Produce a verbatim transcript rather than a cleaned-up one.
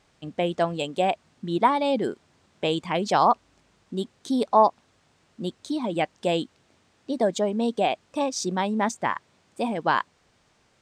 被動型嘅見られる被睇咗，日記を日記係日記，呢度最尾嘅てしまいました，即係話